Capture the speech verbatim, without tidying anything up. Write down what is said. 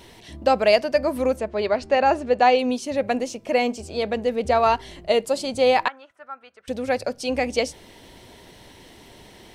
Dobra, ja do tego wrócę, ponieważ teraz wydaje mi się, że będę się kręcić i nie będę wiedziała, co się dzieje, a nie chcę wam, wiecie, przedłużać odcinka gdzieś.